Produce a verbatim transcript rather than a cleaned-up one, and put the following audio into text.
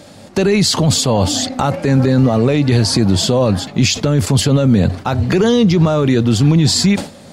Três consórcios, atendendo à lei de resíduos sólidos, estão em funcionamento. A grande maioria dos municípios